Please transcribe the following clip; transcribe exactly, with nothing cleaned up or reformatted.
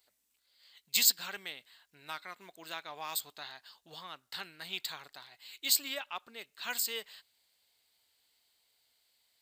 जिस घर में नकारात्मक ऊर्जा का वास होता है वहां धन नहीं ठहरता है। इसलिए अपने घर से